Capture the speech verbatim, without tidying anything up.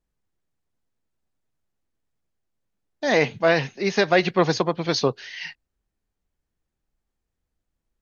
É, vai, isso é- vai de professor para professor.